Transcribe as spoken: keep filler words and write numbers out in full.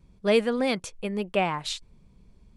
Lay the lint in the gash.